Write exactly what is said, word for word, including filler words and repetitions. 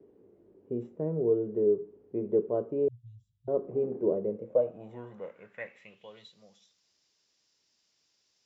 His time will the, with the party helped him to identify issues that affect Singaporeans most.